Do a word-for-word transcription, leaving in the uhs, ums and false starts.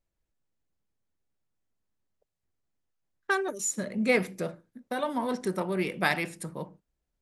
خلاص جبته، طالما قلت طابور يبقى عرفته.